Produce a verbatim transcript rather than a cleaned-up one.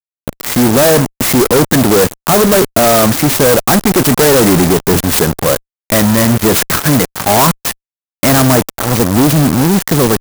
she led, she opened with, I would like, um, she said, I think it's a great idea to get business input, and then just kind of talked, and I'm like, I was like losing it, maybe because I was like